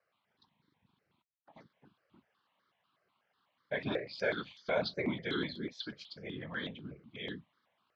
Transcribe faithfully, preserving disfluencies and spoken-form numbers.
Okay, so the first thing we do is we switch to the arrangement view.